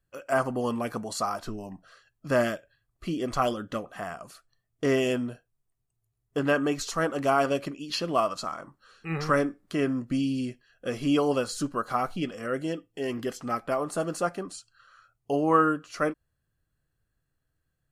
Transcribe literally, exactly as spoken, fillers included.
affable and likable side to him that Pete and Tyler don't have. And and that makes Trent a guy that can eat shit a lot of the time. Mm-hmm. Trent can be a heel that's super cocky and arrogant and gets knocked out in seven seconds. Or Trent